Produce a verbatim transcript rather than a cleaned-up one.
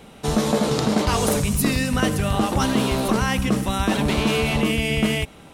I was looking to my door, wondering if I could find a meaning.